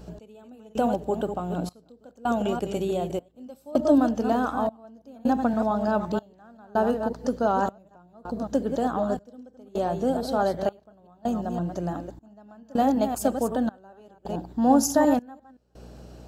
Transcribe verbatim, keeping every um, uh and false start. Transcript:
தெரியாமல் இழுத்து அவங்க போட்டுப்பாங்க. ஸோ தூக்கத்தில் அவங்களுக்கு தெரியாது. இந்த ஃபோர்த்து மந்தில் அவங்க வந்துட்டு என்ன பண்ணுவாங்க அப்படின்னா நல்லாவே குப்துக்கு ஆரம்பிப்பாங்க. குப்துக்கிட்டு அவங்க திரும்ப தெரியாது. ஸோ அதை ட்ரை பண்ணுவாங்க இந்த மந்தில். இந்த மந்தில் நெக்ஸ்ட்டை போட்டு நல்லாவே இருக்கும். மோஸ்ட்டாக என்ன